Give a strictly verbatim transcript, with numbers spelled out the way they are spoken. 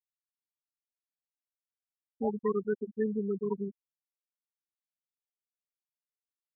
Как заработать деньги на дорогу?